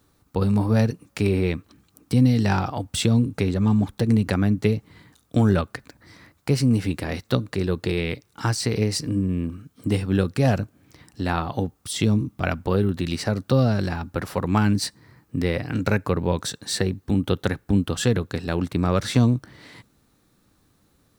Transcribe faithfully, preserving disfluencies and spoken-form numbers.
podemos ver que tiene la opción que llamamos técnicamente Unlocked. ¿Qué significa esto? Que lo que hace es mm, desbloquear la opción para poder utilizar toda la performance de Rekordbox seis punto tres punto cero, que es la última versión,